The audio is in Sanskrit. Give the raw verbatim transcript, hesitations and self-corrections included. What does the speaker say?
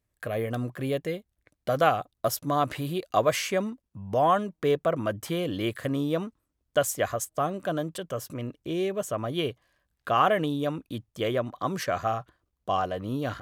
क्रयणं क्रियते तदा अस्माभिः अवश्यं बाण्ड् पेपर् मध्ये लेखनीयं तस्य हस्ताङ्कनञ्च तस्मिन् एव समये कारणीयम् इत्ययम् अंशः पालनीयः